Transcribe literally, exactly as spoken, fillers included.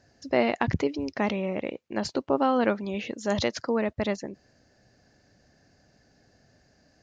Své aktivní kariéry nastupoval rovněž za řeckou reprezentaci.